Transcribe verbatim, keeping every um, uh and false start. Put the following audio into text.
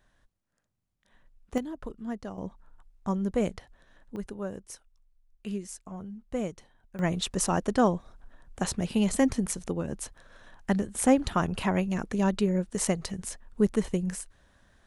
Then I put my doll on the bed with the words, "is on bed," arranged beside the doll, thus making a sentence of the words, and at the same time carrying out the idea of the sentence with the things